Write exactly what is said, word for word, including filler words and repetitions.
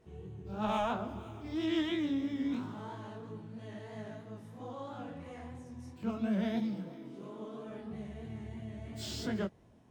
I will never forget your name. Your name. Sing it.